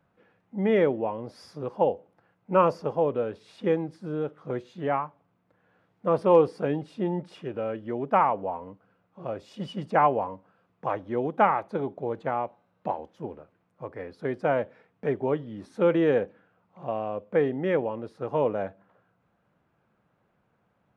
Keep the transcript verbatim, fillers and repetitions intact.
灭亡时候，那时候的先知何西阿，那时候神兴起的犹大王，呃，西西家王，把犹大这个国家保住了。OK， 所以在北国以色列呃被灭亡的时候呢，